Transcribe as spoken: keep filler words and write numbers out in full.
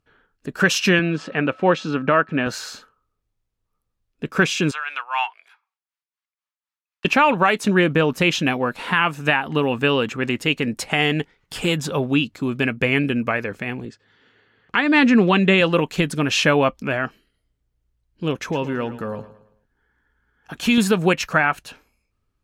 the Christians and the forces of darkness, the Christians are in the wrong. The Child Rights and Rehabilitation Network have that little village where they take in ten kids a week who have been abandoned by their families. I imagine one day a little kid's going to show up there, a little twelve-year-old girl, accused of witchcraft,